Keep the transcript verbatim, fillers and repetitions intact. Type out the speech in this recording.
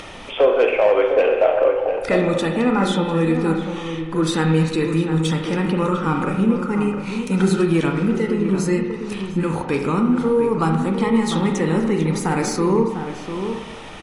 صبح شما بخیر سرکار. خیلی متشکرم از شما آقای دکتر گلشن مهرجردی. متشکرم که ما رو همراهی میکنید. این روز رو گرامی میداریم، روز نخبگان رو، و میخوایم کمی از شما اطلاعات بگیریم. سر صبح